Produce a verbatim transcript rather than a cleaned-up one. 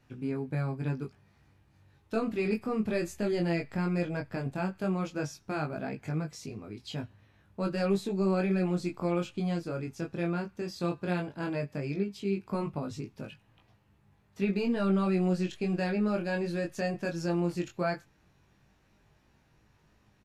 u Beogradu. Tom prilikom predstavljena je kamerna kantata Možda spava Rajka Maksimovića. O delu su govorile muzikološkinja Zorica Premate, sopran Aneta Ilić i kompozitor. Tribine o novim muzičkim delima organizuje Centar za muzičku akciju